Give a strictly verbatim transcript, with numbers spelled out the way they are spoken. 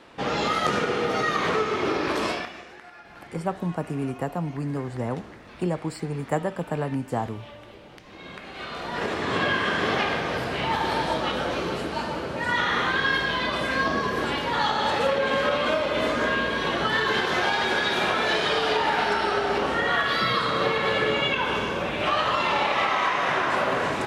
És la compatibilitat amb Windows deu i la possibilitat de catalanitzar-ho.